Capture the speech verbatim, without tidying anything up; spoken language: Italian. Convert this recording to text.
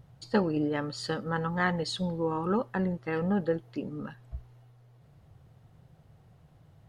Sta Williams, ma non ha nessun ruolo all'interno del team.